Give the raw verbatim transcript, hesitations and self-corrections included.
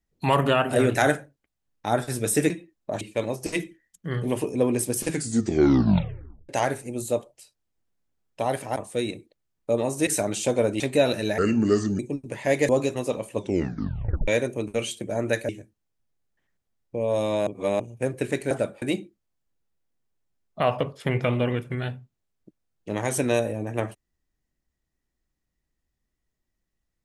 مرجع ارجع ايوه انت ليه؟ عارف، عارف سبيسيفيك، فاهم قصدي؟ مم. المفروض لو السبيسيفيكس دي انت عارف ايه بالظبط، انت عارف حرفيا، فاهم قصدي؟ عن الشجره دي، عشان كده العلم لازم يكون بحاجه وجهه نظر افلاطون، غير انت ما تقدرش تبقى عندك عليها. ف... ف- فهمت الفكره ده دي؟ اعتقد فهمتها لدرجة ما. انا حاسس ان يعني احنا